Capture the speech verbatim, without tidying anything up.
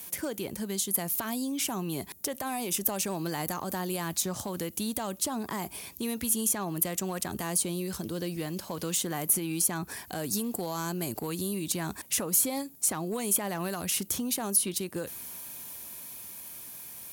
特点，特别是在发音上面，这当然也是造成我们来到澳大利亚之后的第一道障碍。因为毕竟像我们在中国长大，学英语很多的源头都是来自于像呃英国啊、美国英语这样。首先想问一下两位老师，听上去这个